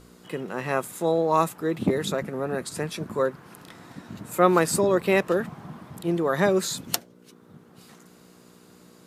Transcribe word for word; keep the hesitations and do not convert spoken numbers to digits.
Can I have full off-grid here, so I can run an extension cord from my solar camper into our house.